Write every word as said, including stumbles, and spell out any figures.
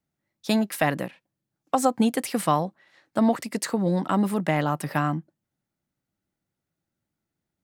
Ging ik verder. Was dat niet het geval, dan mocht ik het gewoon aan me voorbij laten gaan.